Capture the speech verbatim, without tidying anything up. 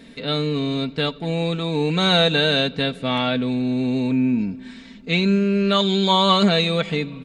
أن تقولوا ما لا تفعلون إن الله يحب